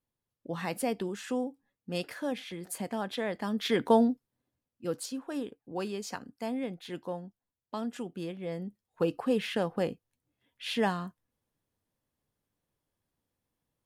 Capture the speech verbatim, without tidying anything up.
我还在读书，没课时才到这儿当志工。有机会我也想担任志工，帮助别人，回馈社会。是啊，